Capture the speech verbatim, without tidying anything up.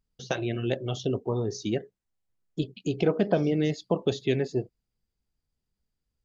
alguien no, le, no se lo puedo decir. Y, y creo que también es por cuestiones de